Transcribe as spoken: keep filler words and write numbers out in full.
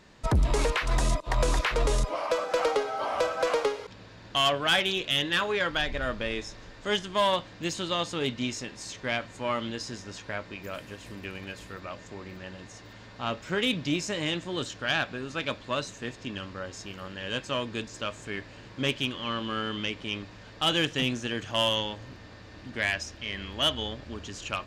Alrighty, and now we are back at our base. First of all, this was also a decent scrap farm. This is the scrap we got just from doing this for about forty minutes. A uh, pretty decent handful of scrap. It was like a plus fifty number I seen on there. That's all good stuff for making armor, making other things that are tall grass in level, which is chop